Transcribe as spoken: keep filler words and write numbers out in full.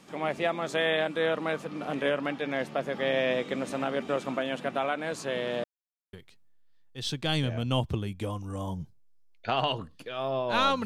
Como decíamos eh, anteriormente, anteriormente en el espacio que, que nos han abierto los compañeros catalanes... Eh... It's a game yeah. of Monopoly gone wrong. Oh, God. How